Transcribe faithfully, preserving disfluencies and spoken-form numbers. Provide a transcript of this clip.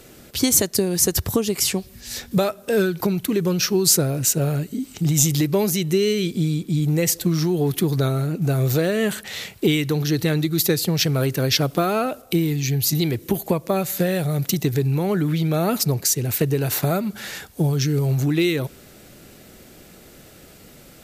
pied cette, cette projection? Bah, euh, comme toutes les bonnes choses, ça, ça, les, les bonnes idées, ils, ils naissent toujours autour d'un, d'un verre. Et donc, j'étais en dégustation chez Marie-Thérèse Chapa et je me suis dit, mais pourquoi pas faire un petit événement le huit mars, donc c'est la fête de la femme. On, je, on voulait